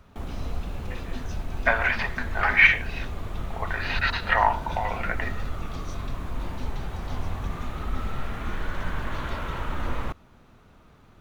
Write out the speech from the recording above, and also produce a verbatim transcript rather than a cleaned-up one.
Everything nourishes what is strong already.